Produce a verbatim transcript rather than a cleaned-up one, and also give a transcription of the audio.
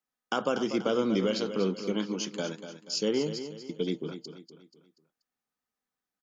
Ha participado en diversas producciones musicales, series y películas.